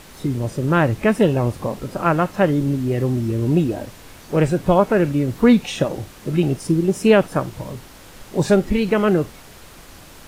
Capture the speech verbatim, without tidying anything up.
synas och märkas i landskapet. Så alla tar in mer och mer och mer. Och resultatet det blir en freakshow. Det blir inget civiliserat samtal. Och sen triggar man upp